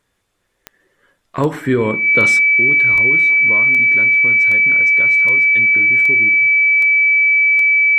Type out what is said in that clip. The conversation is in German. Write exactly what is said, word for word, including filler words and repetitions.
Auch für das Rote Haus waren die glanzvollen Zeiten als Gasthaus endgültig vorüber.